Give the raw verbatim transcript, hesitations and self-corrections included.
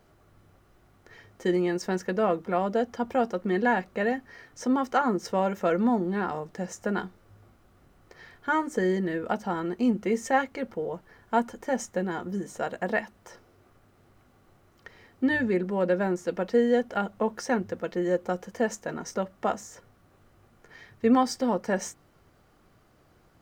Tidningen Svenska Dagbladet har pratat med en läkare som haft ansvar för många av testerna. Han säger nu att han inte är säker på att testerna visar rätt. Nu vill både Vänsterpartiet och Centerpartiet att testerna stoppas. Vi måste ha test